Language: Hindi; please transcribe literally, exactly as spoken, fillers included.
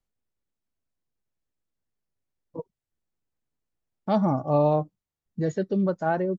हाँ हाँ, अ, जैसे तुम बता रहे हो